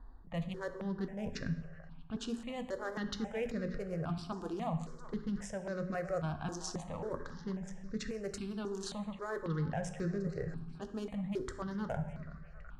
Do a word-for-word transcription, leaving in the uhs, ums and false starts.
that he had more good nature, but she feared that I had too great an opinion of somebody else to think so well of my brother as a sister ought, since between the two there was a sort of rivalry as to ability that made them hate one another.